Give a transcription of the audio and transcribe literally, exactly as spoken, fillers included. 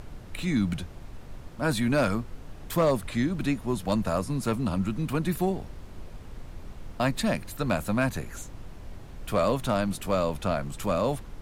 Cubed. As you know, twelve cubed equals one thousand seven hundred twenty-four. I checked the mathematics. twelve times twelve times twelve